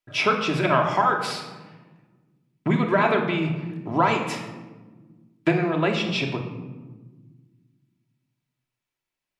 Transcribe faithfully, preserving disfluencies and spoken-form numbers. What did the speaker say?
churches, in our hearts, we would rather be right than in relationship with